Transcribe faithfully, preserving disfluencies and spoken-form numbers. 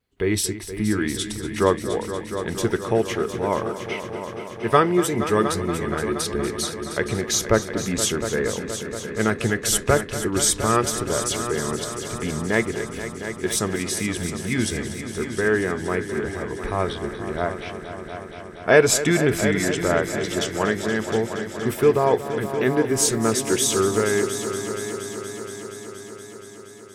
basic theories to the drug war and to the culture at large. If I'm using drugs in the United States, I can expect to be surveilled, and I can expect the response to that surveillance to be negative. If somebody sees me using, they're very unlikely to have a positive reaction. I had a student a few years back, as just one example, who filled out an end of the semester survey